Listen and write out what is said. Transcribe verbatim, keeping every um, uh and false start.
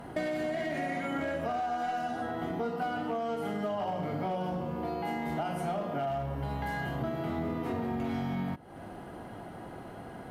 But that wasn't long ago, that's not now.